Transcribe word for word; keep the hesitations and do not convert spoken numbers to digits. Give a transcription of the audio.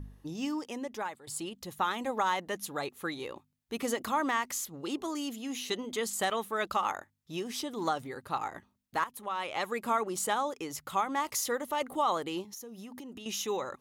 You in the driver's seat to find a ride that's right for you. Because at CarMax, we believe you shouldn't just settle for a car. You should love your car. That's why every car we sell is CarMax certified quality, so you can be sure